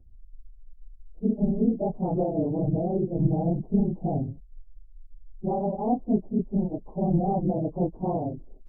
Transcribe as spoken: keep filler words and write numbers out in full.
He can read that her mother were married in nineteen ten, while also teaching at Cornell Medical College.